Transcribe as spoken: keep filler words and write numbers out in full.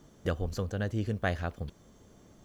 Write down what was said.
เดี๋ยวผมส่งเจ้าหน้าที่ขึ้นไปครับผม